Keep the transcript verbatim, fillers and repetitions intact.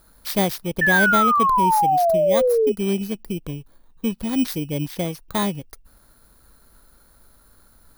thus with a diabolical patience to watch the doings of people who fancy themselves private.